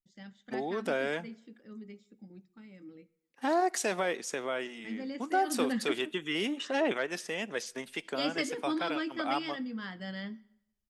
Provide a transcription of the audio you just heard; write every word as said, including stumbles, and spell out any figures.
Os tempos pra cá Muda, você se é. identifica. Eu me identifico muito com a Emily. É que você vai, você vai Vai mudando envelhecendo, seu, né? seu jeito de vista, é, e vai descendo, vai se E aí identificando, aí você você vê fala, como a mãe caramba, a também era ma- mimada, né?